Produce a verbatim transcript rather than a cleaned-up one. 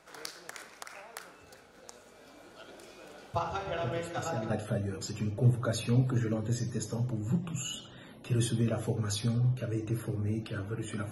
Spécial Life Fire, c'est une convocation que je lance cet instant pour vous tous qui recevez la formation, qui avez été formés, qui avez reçu la